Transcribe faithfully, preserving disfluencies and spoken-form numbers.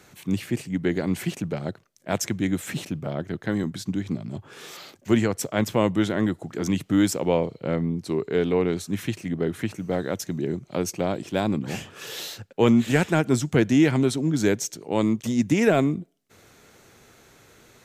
nicht Fichtelgebirge, an Fichtelberg, Erzgebirge Fichtelberg, da kam ich ein bisschen durcheinander. Wurde ich auch ein, zwei Mal böse angeguckt, also nicht böse, aber ähm, so, äh, Leute, das ist nicht Fichtelgebirge, Fichtelberg, Erzgebirge, alles klar, ich lerne noch. Und die hatten halt eine super Idee, haben das umgesetzt und die Idee dann